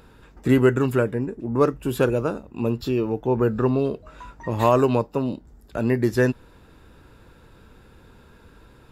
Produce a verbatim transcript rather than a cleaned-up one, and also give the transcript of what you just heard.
Three bedroom flat అండి. Wood work చూశారు కదా, మంచి ఒక్కో బెడ్రూము హాలు మొత్తం అన్ని డిజైన్